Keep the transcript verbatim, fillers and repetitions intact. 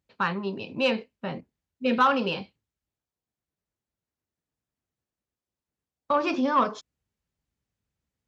团里面，面粉面包里面，哦，这挺好吃。